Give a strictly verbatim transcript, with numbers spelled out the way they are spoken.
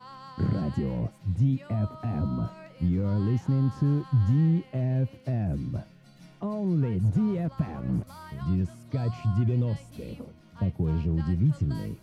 Radio ди эф эм. You're listening to ди эф эм. Only ди эф эм. Дискач девяностых. Такой же удивительный,